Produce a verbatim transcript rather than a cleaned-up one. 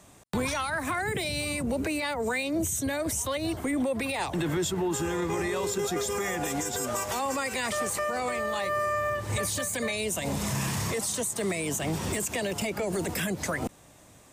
We are hardy. We'll be out rain, snow, sleet. We will be out. Indivisibles and everybody else, it's expanding, isn't it? Oh my gosh, it's growing like, it's just amazing. It's just amazing. It's going to take over the country.